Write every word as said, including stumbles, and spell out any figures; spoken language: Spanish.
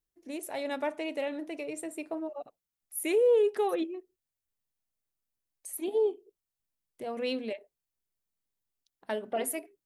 Please, hay una parte literalmente que dice así como, sí, como, y- sí, de horrible. Algo parece.